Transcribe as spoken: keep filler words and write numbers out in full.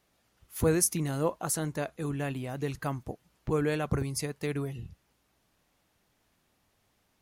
Fue destinado a Santa Eulalia del Campo, pueblo de la provincia de Teruel.